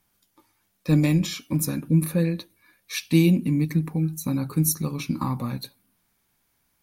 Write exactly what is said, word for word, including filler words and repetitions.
Der Mensch und sein Umfeld stehen im Mittelpunkt seiner künstlerischen Arbeit.